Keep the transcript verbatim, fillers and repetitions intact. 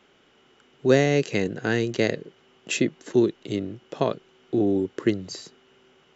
where can I get Cheap Food in Port Au Prince